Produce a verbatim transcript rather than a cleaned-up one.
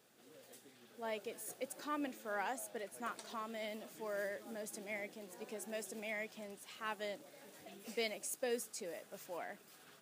Like, it's it's common for us, but it's not common for most Americans because most Americans haven't been exposed to it before.